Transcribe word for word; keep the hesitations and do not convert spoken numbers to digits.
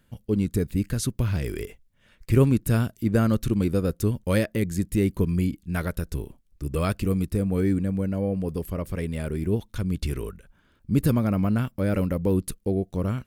unyite Thika Superhighway kilomita ithano turuma ithathatũ oya exit ya ikũmi na gatatu thutha wa kilomita ĩmwe wĩune mwena wa ũmotho barabara-inĩ ya Ruiru Kamiti Road. Mita magana mana oya roundabout ũgũkora